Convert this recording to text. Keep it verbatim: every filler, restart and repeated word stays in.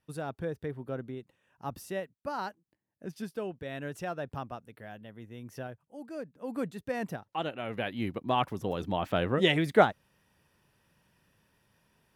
Uh, Perth people got a bit upset, but it's just all banter. It's how they pump up the crowd and everything. So all good, all good, just banter. I don't know about you, but Mark was always my favourite. Yeah, he was great.